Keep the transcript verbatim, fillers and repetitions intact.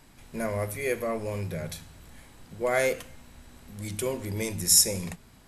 Now, have you ever wondered why we don't remain the same?